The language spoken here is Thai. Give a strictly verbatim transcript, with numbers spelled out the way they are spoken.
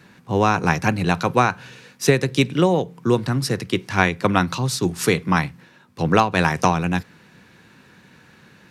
เพราะว่าหลายท่านเห็นแล้วครับว่าเศรษฐกิจโลกรวมทั้งเศรษฐกิจไทยกำลังเข้าสู่เฟสใหม่ผมเล่าไปหลายตอนแล้วนะ